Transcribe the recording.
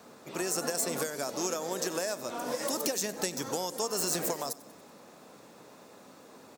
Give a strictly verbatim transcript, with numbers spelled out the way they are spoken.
Empresa dessa envergadura, onde leva tudo que a gente tem de bom, todas as informações